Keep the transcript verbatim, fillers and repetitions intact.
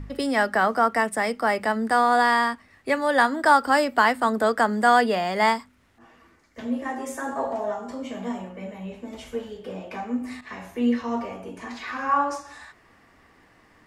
邊有九個格仔櫃咁多啦？有冇諗過可以擺放到咁多嘢呢？咁依家啲新屋我諗通常都係要俾 management free 嘅，咁係 freehold 嘅 detached house。